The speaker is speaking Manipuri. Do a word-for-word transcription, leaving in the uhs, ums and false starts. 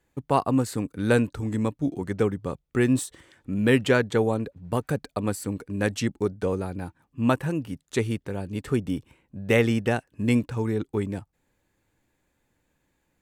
ꯅꯨꯄꯥ ꯑꯃꯁꯨꯡ ꯂꯟ ꯊꯨꯝꯒꯤ ꯃꯄꯨ ꯑꯣꯏꯒꯗꯧꯔꯤꯕ ꯄ꯭ꯔꯤꯟꯁ ꯃꯤꯔꯖꯥ ꯖꯋꯥꯟ ꯕꯈꯠ ꯑꯃꯁꯨꯡ ꯅꯖꯤꯕ ꯎꯗ ꯗꯧꯂꯥꯅ ꯃꯊꯪꯒꯤ ꯆꯍꯤ ꯇꯔꯥꯅꯤꯊꯣꯏꯗꯤ ꯗꯦꯜꯂꯤꯗ ꯅꯤꯡꯊꯧꯔꯦꯜ ꯑꯣꯏꯅ